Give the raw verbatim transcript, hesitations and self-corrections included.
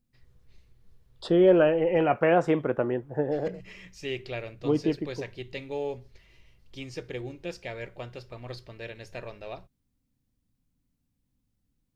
Sí, en la, en la peda siempre también. Sí, claro. Muy Entonces, pues típico. aquí tengo quince preguntas que a ver cuántas podemos responder en esta ronda, ¿va?